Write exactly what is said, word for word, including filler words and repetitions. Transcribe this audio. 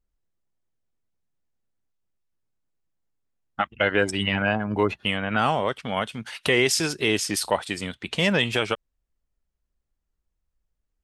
A préviazinha, né? Um gostinho, né? Não, ótimo, ótimo. Que é esses, esses cortezinhos pequenos, a gente já joga.